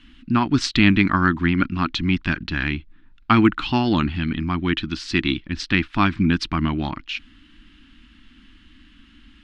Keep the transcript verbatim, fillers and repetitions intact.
Notwithstanding our agreement not to meet that day, I would call on him in my way to the city and stay five minutes by my watch.